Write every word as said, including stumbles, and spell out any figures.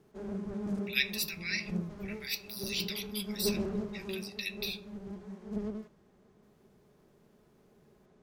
Bleibt es dabei, oder möchten Sie sich doch noch äußern, Herr Präsident?